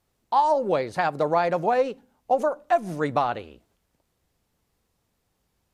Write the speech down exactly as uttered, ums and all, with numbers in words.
always have the right of way over everybody.